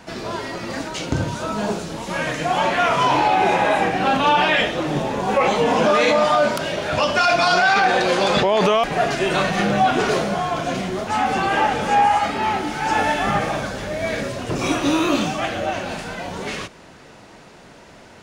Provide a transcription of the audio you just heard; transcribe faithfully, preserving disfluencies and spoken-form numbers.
Poda.